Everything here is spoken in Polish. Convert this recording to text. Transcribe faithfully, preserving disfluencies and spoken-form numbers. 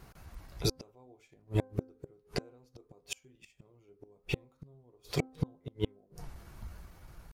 Zdawało się, jakby dopiero teraz dopatrzyli się, że była piękną, roztropną i miłą.